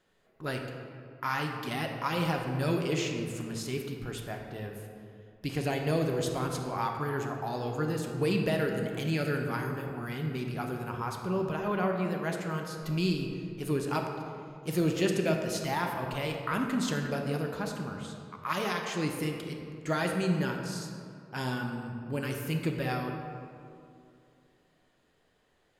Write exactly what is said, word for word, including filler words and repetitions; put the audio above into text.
like, I get, I have no issue from a safety perspective because I know the responsible operators are all over this, way better than any other environment we're in, maybe other than a hospital. But I would argue that restaurants, to me, if it was up, if it was just about the staff, okay, I'm concerned about the other customers. I actually think it drives me nuts um, when I think about